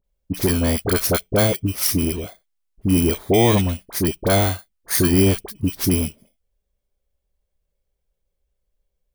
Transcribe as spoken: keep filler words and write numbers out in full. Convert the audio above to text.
удивительная красота и сила, ее формы, цвета, свет и тень.